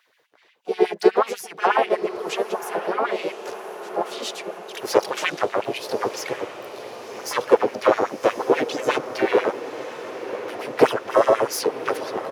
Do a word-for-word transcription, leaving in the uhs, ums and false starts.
Et demain, je sais pas, et l'année prochaine, j'en sais rien, et je m'en fiche, tu vois. Je trouve ça trop chouette, ta part, justement, parce que ça représente un gros épisode de beaucoup de grappins, c'est pas forcément